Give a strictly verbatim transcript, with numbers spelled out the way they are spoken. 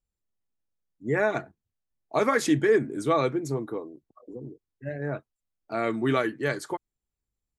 Yeah, I've actually been as well. I've been to Hong Kong. Yeah, yeah. Um, we like, yeah, it's quite.